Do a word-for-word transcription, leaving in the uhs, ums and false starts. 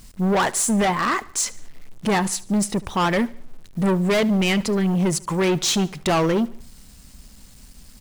"What's that?" gasped Mister Potter, the red mantling his gray cheek dully.